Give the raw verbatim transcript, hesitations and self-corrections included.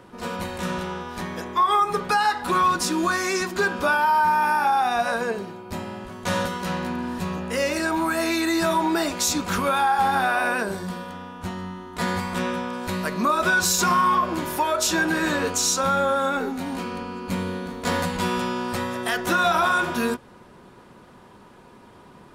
And on the back roads you wave goodbye. A M radio makes you cry, like mother's song, fortunate son. At the hundred